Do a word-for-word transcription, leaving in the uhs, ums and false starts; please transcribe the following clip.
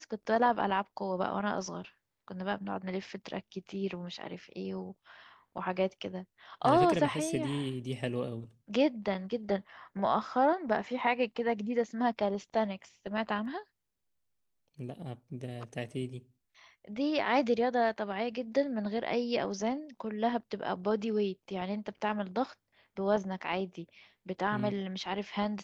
بس كنت بلعب ألعاب قوة بقى وأنا أصغر. كنا بقى بنقعد نلف في تراك كتير ومش عارف ايه و... وحاجات كده. على اه فكرة بحس صحيح. دي دي حلوة قوي. جدا جدا. مؤخرا بقى في حاجة كده جديدة اسمها كاليستانكس، سمعت عنها؟ لا، ده بتاعت ايه دي؟ دي عادي رياضة طبيعية جدا من غير أي أوزان، كلها بتبقى بودي ويت، يعني انت بتعمل ضغط بوزنك عادي، مم. بتعمل مش عارف هاند